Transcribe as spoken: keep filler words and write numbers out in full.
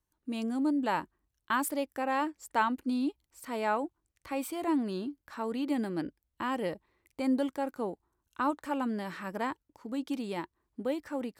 मेङोमोनब्ला आचरेकरा स्टाम्पनि सायाव थाइसे रांनि खाउरि दोनोमोन आरो तेन्दुलकारखौ आउट खालामनो हाग्रा खुबैगिरिया बै खाउरिखौ